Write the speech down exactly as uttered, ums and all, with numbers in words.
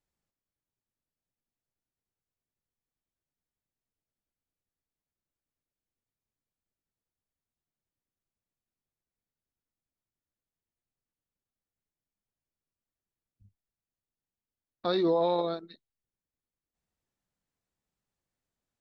ايوه اه يعني.